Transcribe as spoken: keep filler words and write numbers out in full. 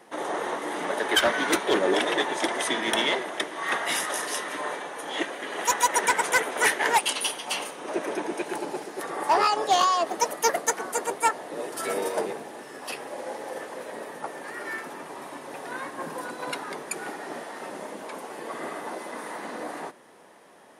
Macam kereta api betul lah. Lama dia pusing-pusing gini eh.